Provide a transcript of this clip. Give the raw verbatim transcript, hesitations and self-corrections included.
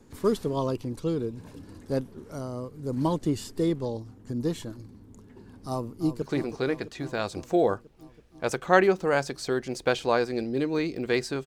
First of all, I concluded that uh, the multi-stable condition of the Cleveland Clinic in two thousand four, as a cardiothoracic surgeon specializing in minimally invasive